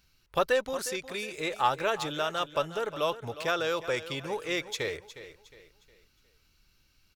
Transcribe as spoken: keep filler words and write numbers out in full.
ફતેહપુર સિકરી એ આગ્રા જિલ્લાના પંદર બ્લોક મુખ્યાલયો પૈકીનું એક છે.